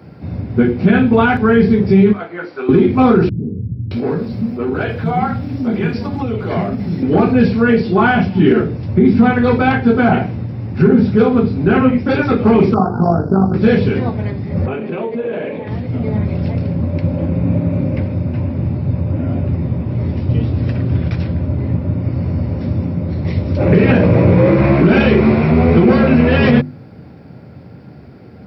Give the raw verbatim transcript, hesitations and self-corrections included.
The Ken Black Racing Team against Elite Motorsports. The red car against the blue car. Won this race last year. He's trying to go back to back. Drew Skillman's never been in a pro stock car competition until today. In, ready, the word of the day.